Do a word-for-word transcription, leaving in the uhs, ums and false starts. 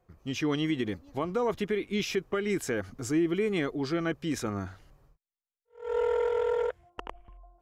Ничего не видели. Вандалов теперь ищет полиция. Заявление уже написано.